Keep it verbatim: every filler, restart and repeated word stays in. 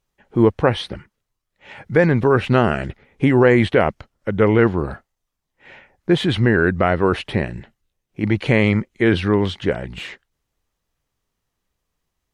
who oppressed them. Then in verse nine, he raised up a deliverer. This is mirrored by verse ten. He became Israel's judge.